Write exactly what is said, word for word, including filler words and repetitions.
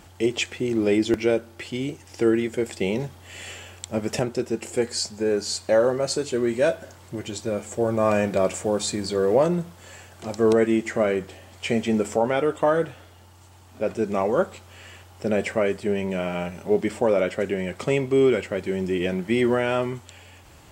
H P LaserJet P thirty fifteen. I've attempted to fix this error message that we get, which is the forty-nine dot four C zero one. I've already tried changing the formatter card. That did not work. Then I tried doing, uh, well before that I tried doing a clean boot, I tried doing the N V RAM.